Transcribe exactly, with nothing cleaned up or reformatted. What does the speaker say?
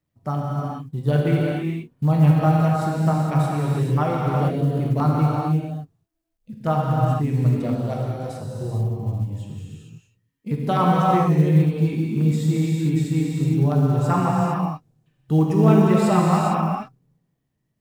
jadi menyatakan tentang kasih hai dan dibanding kita mesti menjaga kesatuan umat Yesus. Kita mesti memiliki misi, visi, tujuan bersama. Tujuan bersama